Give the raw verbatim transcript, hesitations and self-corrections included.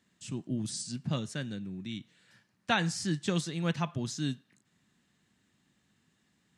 出 百分之五十 的努力，但是就是因为他不是